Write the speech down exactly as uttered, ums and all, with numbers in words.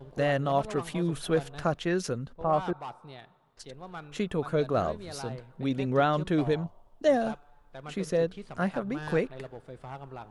Then, after a few swift touches and passes, she took her gloves and, wheeling round to him, "There," she said, "I have been quick."